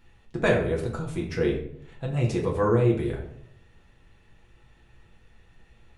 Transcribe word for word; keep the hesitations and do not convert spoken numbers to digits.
The berry of the coffee tree, a native of Arabia.